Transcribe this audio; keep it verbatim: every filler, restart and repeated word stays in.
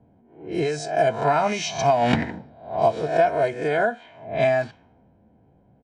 is a brownish tone. I'll put that right there. And